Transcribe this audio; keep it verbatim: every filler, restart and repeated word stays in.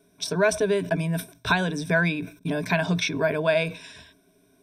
The rest of it, I mean, the pilot is very, you know, it kind of hooks you right away.